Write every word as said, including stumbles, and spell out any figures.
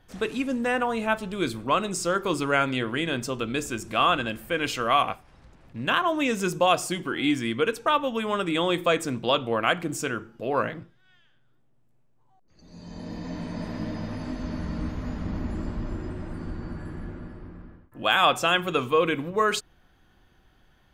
But even then, all you have to do is run in circles around the arena until the mist is gone and then finish her off. Not only is this boss super easy, but it's probably one of the only fights in Bloodborne I'd consider boring. Wow, time for the voted worst